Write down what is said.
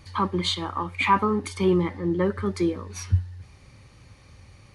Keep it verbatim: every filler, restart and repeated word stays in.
publisher of travel entertainment and local deals.